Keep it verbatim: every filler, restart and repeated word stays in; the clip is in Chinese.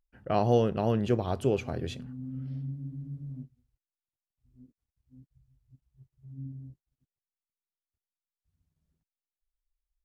然后然后你就把它做出来就行了。